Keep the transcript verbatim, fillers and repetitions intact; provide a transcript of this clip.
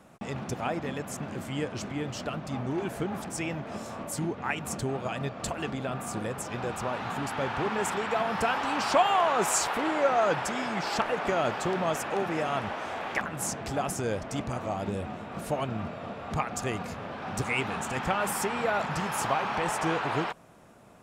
In drei der letzten vier Spielen stand die null, fünfzehn zu eins Tore. Eine tolle Bilanz zuletzt in der zweiten Fußball-Bundesliga. Und dann die Chance für die Schalker. Thomas Ovean. Ganz klasse die Parade von Patrick Drebels. Der K S C ja die zweitbeste Rück